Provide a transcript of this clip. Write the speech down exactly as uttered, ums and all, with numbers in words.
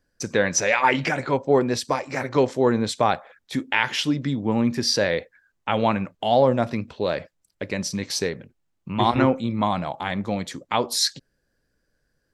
sit there and say, ah, you got to go forward in this spot. You got to go forward in this spot. To actually be willing to say, I want an all or nothing play against Nick Saban. Mano mm-hmm. y mano. I'm going to out